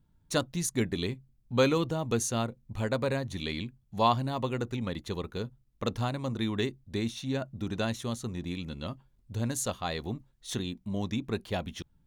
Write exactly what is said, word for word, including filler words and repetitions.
ഛത്തീസ്ഗഡിലെ ബലോദബസാർ ഭടപര ജില്ലയിൽ വാഹനാപകടത്തിൽ മരിച്ചവർക്ക് പ്രധാനമന്ത്രിയുടെ ദേശീയ ദുരിതാശ്വാസ നിധിയിൽ നിന്ന് ധനസഹായവും ശ്രീ മോദി പ്രഖ്യാപിച്ചു.